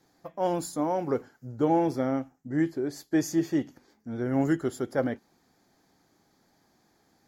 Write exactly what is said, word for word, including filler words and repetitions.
ensemble dans un but spécifique. Nous avions vu que ce terme